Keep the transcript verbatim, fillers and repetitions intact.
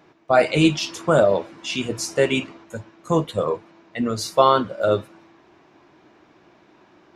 By age twelve she had studied the koto and was fond of